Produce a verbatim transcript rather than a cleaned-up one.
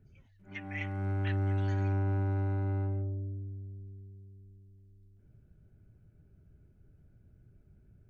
เห็นไหมแบบนี้เลย